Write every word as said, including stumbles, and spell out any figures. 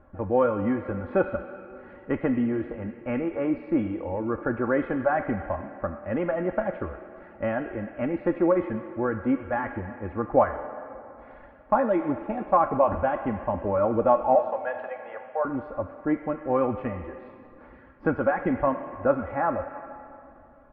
of oil used in the system. It can be used in any A C or refrigeration vacuum pump from any manufacturer and in any situation where a deep vacuum is required. Finally, we can't talk about vacuum pump oil without also mentioning the importance of frequent oil changes. Since a vacuum pump doesn't have a